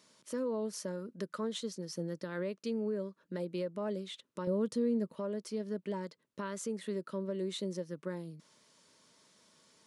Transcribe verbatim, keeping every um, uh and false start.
So also, the consciousness and the directing will may be abolished by altering the quality of the blood passing through the convolutions of the brain.